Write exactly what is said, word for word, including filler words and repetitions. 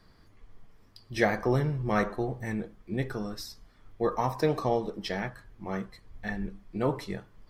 Jacqueline, Michael, and Nicholas were often called Jack, Mike, and Nokia.